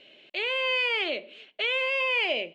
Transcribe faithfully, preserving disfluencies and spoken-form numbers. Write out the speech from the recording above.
Eh! Eh!